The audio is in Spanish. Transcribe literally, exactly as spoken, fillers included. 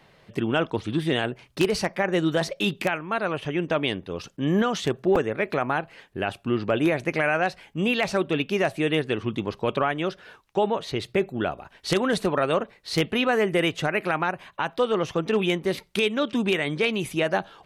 El Tribunal Constitucional quiere sacar de dudas y calmar a los ayuntamientos. No se puede reclamar las plusvalías declaradas ni las autoliquidaciones de los últimos cuatro años, como se especulaba. Según este borrador, se priva del derecho a reclamar a todos los contribuyentes que no tuvieran ya iniciada